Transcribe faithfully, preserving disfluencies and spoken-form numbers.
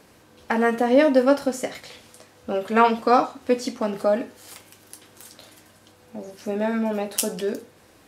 à l'intérieur de votre cercle. Donc là encore, petit point de colle. Vous pouvez même en mettre deux.